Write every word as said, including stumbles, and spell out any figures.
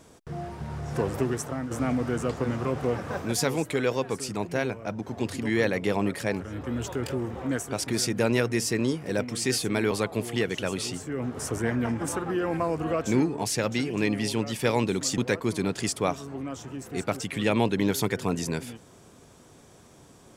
Nous savons que l'Europe occidentale a beaucoup contribué à la guerre en Ukraine, parce que ces dernières décennies, elle a poussé ce malheureux conflit avec la Russie. Nous, en Serbie, on a une vision différente de l'Occident à cause de notre histoire, et particulièrement de mille neuf cent quatre-vingt-dix-neuf.